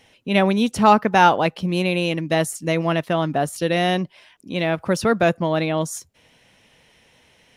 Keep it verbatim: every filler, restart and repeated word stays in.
you know, when you talk about like community and invest, they want to feel invested in, you know, of course, we're both millennials.